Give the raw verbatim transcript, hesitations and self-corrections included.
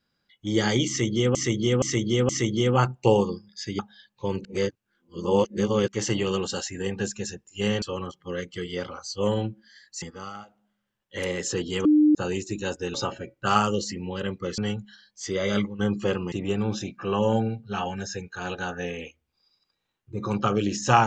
y ahí se lleva, se lleva, se lleva, se lleva todo, se lleva con dos dedos, qué sé yo, de los accidentes que se tienen, son por X o Y razón, si edad, eh, se lleva estadísticas de los afectados, si mueren personas, si hay alguna enfermedad, si viene un ciclón, la O N U se encarga de, de contabilizar